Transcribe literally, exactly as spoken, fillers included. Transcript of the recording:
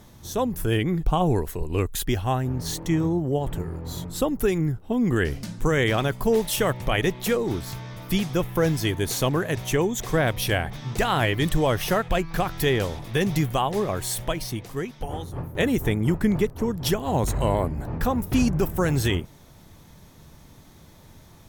Something powerful lurks behind still waters. Something hungry. Prey on a cold shark bite at Joe's. Feed the frenzy this summer at Joe's Crab Shack. Dive into our shark bite cocktail, then devour our spicy great balls of anything you can get your jaws on. Come feed the frenzy.